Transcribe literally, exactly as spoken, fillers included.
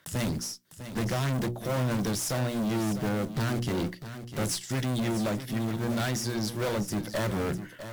things. The guy in the corner that's selling you the pancake, that's treating you like you're the nicest relative ever,